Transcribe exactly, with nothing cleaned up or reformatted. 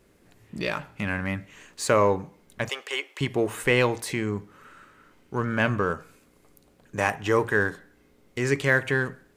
Yeah. You know what I mean? So I think pe- people fail to remember that Joker is a character